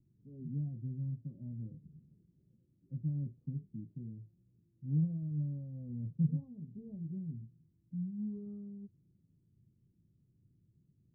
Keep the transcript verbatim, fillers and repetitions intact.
Wait, yeah, it goes on forever. It's all like twisty too. Whoa! Whoa! Do that again. Whoa!